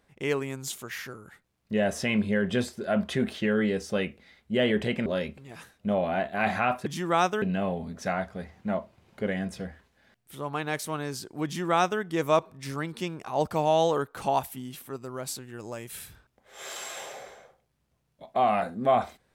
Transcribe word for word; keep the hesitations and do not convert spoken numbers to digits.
Aliens for sure. Yeah, same here. Just I'm too curious. Like, yeah, you're taking like. Yeah. No, I I have to. Would you rather? No, exactly. No, good answer. So my next one is: would you rather give up drinking alcohol or coffee for the rest of your life? Uh, well,